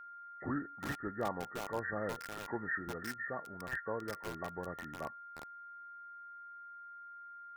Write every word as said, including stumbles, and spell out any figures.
Qui vi spieghiamo che cosa è e come si realizza una storia collaborativa.